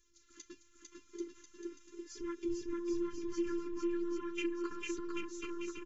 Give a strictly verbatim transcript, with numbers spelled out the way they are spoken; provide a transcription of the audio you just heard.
Смотри, смотри, смотри, смотри, смотри, смотри, смотри, смотри,